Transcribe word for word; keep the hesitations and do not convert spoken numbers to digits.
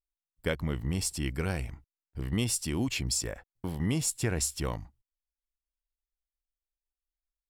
Как мы вместе играем, вместе учимся, вместе растем.